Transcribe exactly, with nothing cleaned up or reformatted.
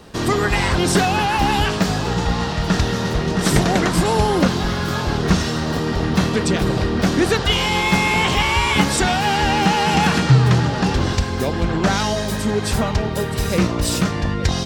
For an answer, for a fool, the devil is a dancer, going around through a tunnel of hate.